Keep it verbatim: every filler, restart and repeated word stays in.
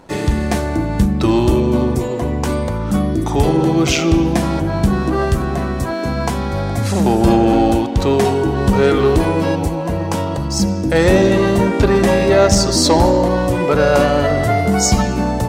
do cujo vulto reluz entre as sombras